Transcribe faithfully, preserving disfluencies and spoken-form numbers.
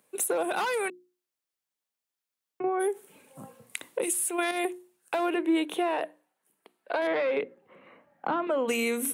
So I don't more. I swear, I want to be a cat. Alright, I'ma leave.